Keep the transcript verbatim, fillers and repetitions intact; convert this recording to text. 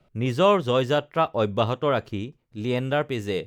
নিজৰ জয়যাত্ৰা অব্যাহত ৰাখি লিয়েণ্ডাৰ পেজে